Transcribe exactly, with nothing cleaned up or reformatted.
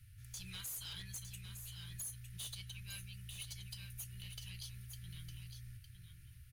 Die Masse eines Atoms entsteht überwiegend durch die Interaktion der Teilchen miteinander.